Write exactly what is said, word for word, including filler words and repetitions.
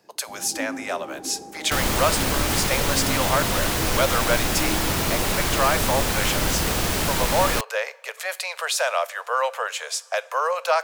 to withstand the elements, featuring rust-proof stainless steel hardware, weather-ready teeth, and quick-dry foam cushions. For Memorial Day, get fifteen percent off your Burrow purchase at burrow dot